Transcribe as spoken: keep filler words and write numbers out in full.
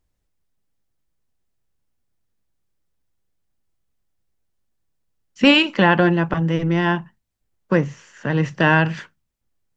Sí, claro, en la pandemia, pues al estar